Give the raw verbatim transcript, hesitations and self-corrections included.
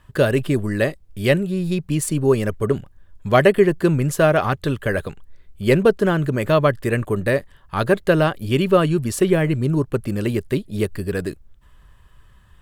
க்கு அருகே உள்ள என்ஈஈபிசிஓ எனப்படும் வடகிழக்கு மின்சார ஆற்றல் கழகம் எண்பத்து நான்கு மெகாவாட் திறன் கொண்ட அகர்தலா எரிவாயு விசையாழி மின் உற்பத்தி நிலையத்தை இயக்குகிறது.